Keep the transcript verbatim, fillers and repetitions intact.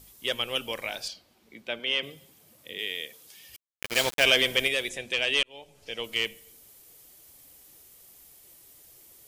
y a Manuel Borrás. Y también eh, tendríamos que dar la bienvenida a Vicente Gallego, pero que